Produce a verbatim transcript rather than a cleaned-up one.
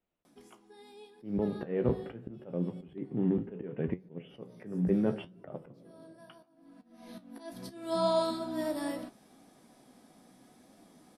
I Montero presentarono così un ulteriore ricorso che non venne accettato.